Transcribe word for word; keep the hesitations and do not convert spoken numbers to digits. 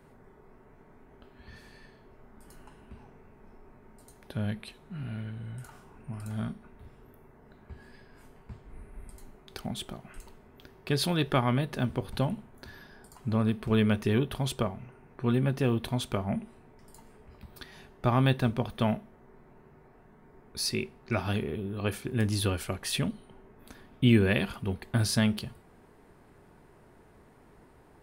Tac. Euh, voilà. Transparent. Quels sont les paramètres importants dans les, pour les matériaux transparents? Pour les matériaux transparents, paramètre important, c'est l'indice de réfraction, I E R, donc un virgule cinq